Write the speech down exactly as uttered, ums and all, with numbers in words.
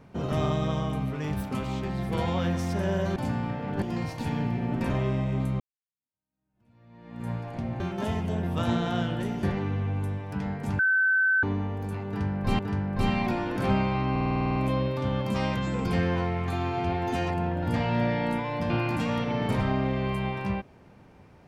Lovely thrushes' voices to me. Lay the valley.